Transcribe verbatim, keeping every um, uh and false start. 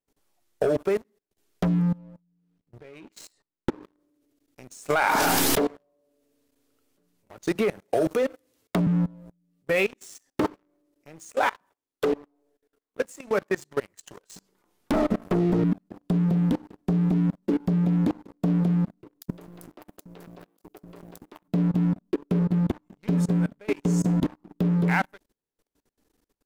Open, base, and slap. Once again, open, base, and slap. Let's see what this brings to us. Using the bass, African